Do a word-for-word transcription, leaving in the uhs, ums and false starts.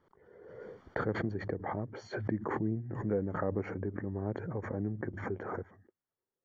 Treffen sich der Papst, die Queen und ein arabischer Diplomat auf einem Gipfeltreffen.